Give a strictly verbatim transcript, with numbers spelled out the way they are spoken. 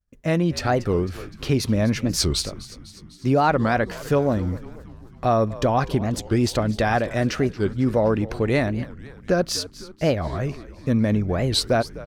any type of case management system, the automatic filling of documents based on data entry that you've already put in, that's A I in many ways. That